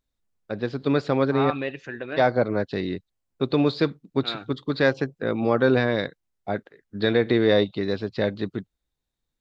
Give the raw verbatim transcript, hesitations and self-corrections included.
और जैसे तुम्हें समझ नहीं आ हाँ मेरी फील्ड में। क्या करना चाहिए, तो तुम उससे कुछ हाँ कुछ कुछ ऐसे मॉडल हैं जनरेटिव एआई के, जैसे चैट जीपीटी